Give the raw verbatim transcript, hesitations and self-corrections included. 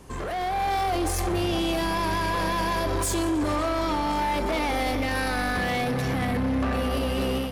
Raise me up to more than I can be.